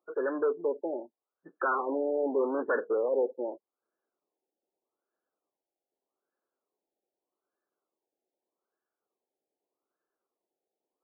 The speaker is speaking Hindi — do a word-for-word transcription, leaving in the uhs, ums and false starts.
फिल्म देख लेते हैं, कहानी ढूंढनी पड़ती है यार इसमें।